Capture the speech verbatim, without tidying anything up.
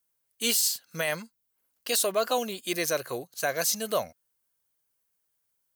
इस, मेम, केशवआ गावनि इरेजारखौ जागासिनो दं।